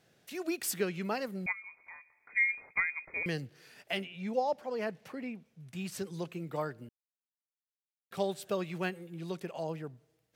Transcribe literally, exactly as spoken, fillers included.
A few weeks ago, you might have and, and you all probably had pretty decent looking gardens. Cold spell, you went and you looked at all your